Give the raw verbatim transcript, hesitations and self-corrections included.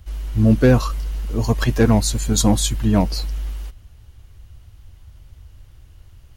Mon père, reprit-elle en se faisant suppliante.